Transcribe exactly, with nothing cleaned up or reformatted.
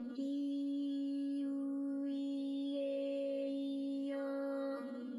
い